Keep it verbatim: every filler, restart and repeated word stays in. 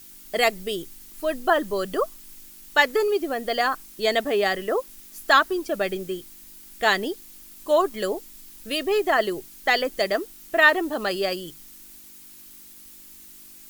Rugby football board పద్దెనిమిది వందల ఎనభై ఆరులో స్థాపించబడింది, కానీ కోడ్లో విభేదాలు తలెత్తడం ప్రారంభమయ్యాయి.